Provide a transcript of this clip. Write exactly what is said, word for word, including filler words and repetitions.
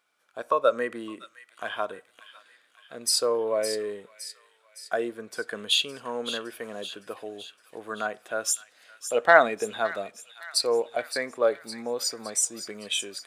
I thought that maybe I had it. And so I I even took a machine home and everything, and I did the whole overnight test. But apparently I didn't have that. So I think like most of my sleeping issues